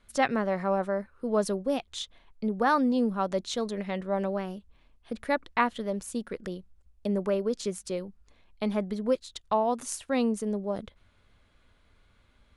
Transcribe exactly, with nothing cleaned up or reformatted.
Stepmother, however, who was a witch, and well knew how the children had run away, had crept after them secretly, in the way witches do, and had bewitched all the springs in the wood.